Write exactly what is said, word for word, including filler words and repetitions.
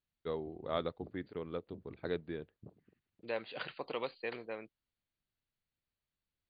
او قاعد على الكمبيوتر واللابتوب والحاجات دي يعني. ده مش اخر فتره بس يعني، ده من